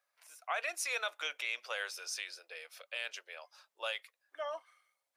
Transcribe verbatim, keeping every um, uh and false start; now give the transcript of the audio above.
I didn't see enough good game players this season, Dave and Jamil. Like, no.